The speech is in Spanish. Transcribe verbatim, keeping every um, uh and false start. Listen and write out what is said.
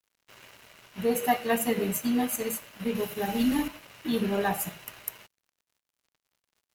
De esta clase de enzimas es riboflavina y hidrolasa.